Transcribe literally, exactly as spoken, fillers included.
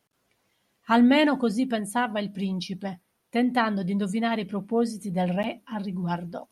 Almeno così pensava il principe, tentando di indovinare i propositi del re al riguardo.